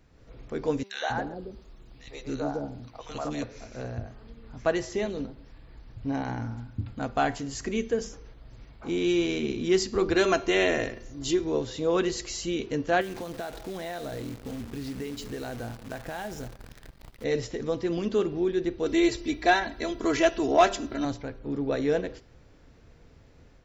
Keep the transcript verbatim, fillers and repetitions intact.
foi convidado devido ao que ela foi uh, aparecendo na, na parte de escritas. E, e esse programa, até digo aos senhores que se entrarem em contato com ela e com o presidente de lá da, da casa, eles te, vão ter muito orgulho de poder explicar. É um projeto ótimo para nós, para a Uruguaiana,